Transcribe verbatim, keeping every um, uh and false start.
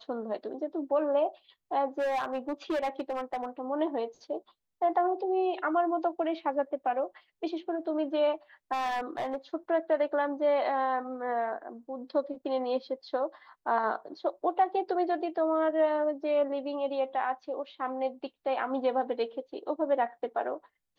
পছন্দ হয়। তুমি যেহেতু বললে আহ, যে আমি গুছিয়ে রাখি, তোমার তেমনটা মনে হয়েছে, আহ, তাহলে তুমি আমার মতো করে সাজাতে পারো। বিশেষ করে তুমি যে আহ মানে ছোট্ট একটা দেখলাম যে আম, আহ, বুদ্ধকে কিনে নিয়ে এসেছো, আহ so ওটাকে তুমি যদি তোমার আহ, যে লিভিং এরিয়াটা আছে ওর সামনের দিকটায় আমি যেভাবে রেখেছি ওভাবে রাখতে পারো।